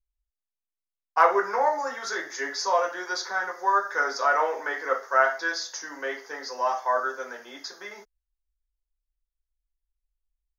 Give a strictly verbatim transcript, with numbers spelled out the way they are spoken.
I would normally use a jigsaw to do this kind of work, because I don't make it a practice to make things a lot harder than they need to be.